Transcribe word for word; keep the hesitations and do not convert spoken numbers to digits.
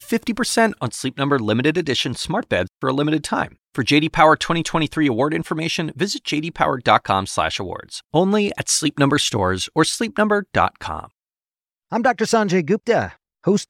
fifty percent on Sleep Number limited edition smart beds for a limited time. For J D Power twenty twenty-three award information, visit j d power dot com slash awards. Only at Sleep Number stores or sleep number dot com. I'm Doctor Sanjay Gupta, host